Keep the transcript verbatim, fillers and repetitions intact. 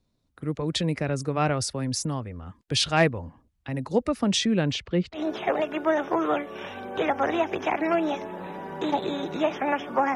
Grupa učenika razgovara o svojim snovima. Beschreibung. Eine Gruppe von Schülern spricht